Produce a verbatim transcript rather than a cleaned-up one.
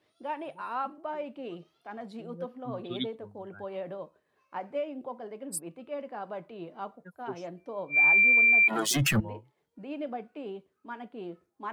కానీ ఆ అబ్బాయికి తన జీవితంలో ఏదైతే కోల్పోయాడో అదే ఇంకొకరి దగ్గర వెతికాడు కాబట్టి ఆ కుక్క ఎంతో వాల్యూ ఉన్నట్టు అనిపిస్తుంది. దీన్ని బట్టి మనకి మన